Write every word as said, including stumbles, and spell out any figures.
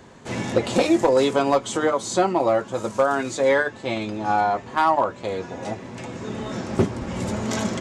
The cable even looks real similar to the Burns Air King uh, power cable.